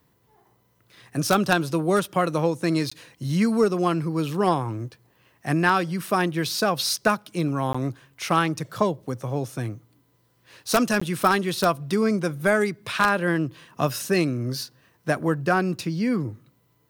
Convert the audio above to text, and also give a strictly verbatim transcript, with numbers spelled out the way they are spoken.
And sometimes the worst part of the whole thing is you were the one who was wronged, and now you find yourself stuck in wrong, trying to cope with the whole thing. Sometimes you find yourself doing the very pattern of things that were done to you.